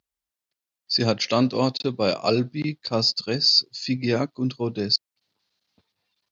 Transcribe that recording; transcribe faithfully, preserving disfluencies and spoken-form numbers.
Sie hat Standorte bei Albi, Castres, Figeac und Rodez.